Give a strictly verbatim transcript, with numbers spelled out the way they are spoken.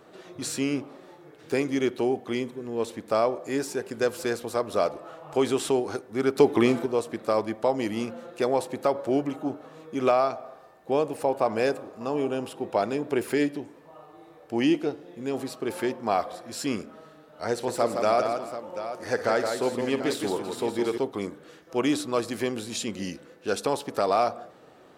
E sim, tem diretor clínico no hospital, esse é que deve ser responsabilizado, pois eu sou diretor clínico do Hospital de Palmirim, que é um hospital público, e lá, quando faltar médico, não iremos culpar nem o prefeito, Puíca, e nem o vice-prefeito, Marcos. E sim, a responsabilidade, responsabilidade recai sobre, sobre minha pessoa, que sou o diretor clínico. Por isso, nós devemos distinguir gestão hospitalar